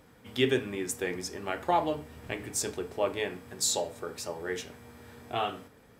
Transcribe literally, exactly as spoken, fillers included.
given these things in my problem and could simply plug in and solve for acceleration. Um,